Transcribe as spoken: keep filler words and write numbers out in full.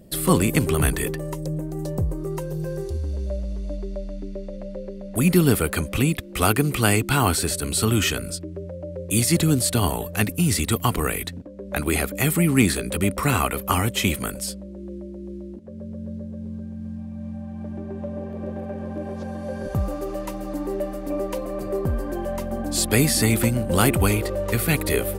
fully implemented. We deliver complete plug-and-play power system solutions, easy to install and easy to operate, and we have every reason to be proud of our achievements. Space-saving, lightweight, effective,